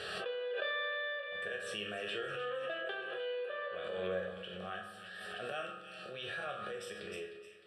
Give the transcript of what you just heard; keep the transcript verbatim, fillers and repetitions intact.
Okay, C major, went all the way up to ninth. And then we have basically